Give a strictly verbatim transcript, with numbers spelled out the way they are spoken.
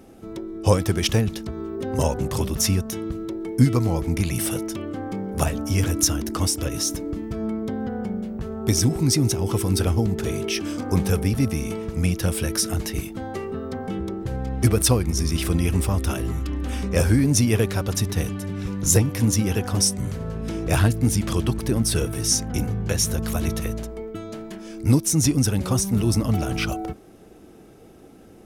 Heute bestellt, morgen produziert, übermorgen geliefert, weil Ihre Zeit kostbar ist. Besuchen Sie uns auch auf unserer Homepage unter w w w punkt metaflex punkt a t. Überzeugen Sie sich von Ihren Vorteilen. Erhöhen Sie Ihre Kapazität. Senken Sie Ihre Kosten. Erhalten Sie Produkte und Service in bester Qualität. Nutzen Sie unseren kostenlosen Online-Shop.